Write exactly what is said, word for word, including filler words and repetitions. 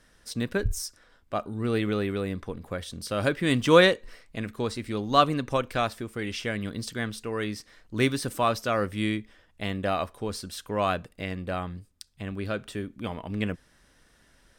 snippets, but really, really, really important questions. So I hope you enjoy it. And of course, if you're loving the podcast, feel free to share in your Instagram stories, leave us a five-star review, and uh, of course, subscribe. And um, and we hope to, you know, I'm going to